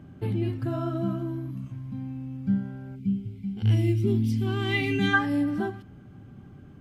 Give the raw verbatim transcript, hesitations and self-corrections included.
Where'd you go? I've looked high, I've looked